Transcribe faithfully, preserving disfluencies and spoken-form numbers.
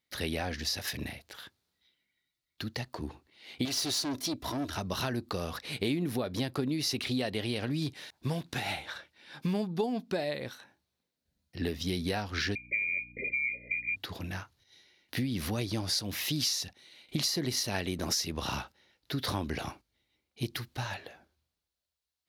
treillage de sa fenêtre. Tout à coup, il se sentit prendre à bras le corps, et une voix bien connue s'écria derrière lui « Mon père, mon bon père !» Le vieillard je tourna, puis voyant son fils, il se laissa aller dans ses bras, tout tremblant et tout pâle.